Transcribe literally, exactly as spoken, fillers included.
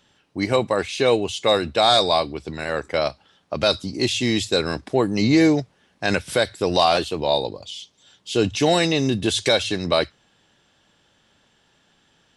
We hope our show will start a dialogue with America about the issues that are important to you and affect the lives of all of us. So join in the discussion by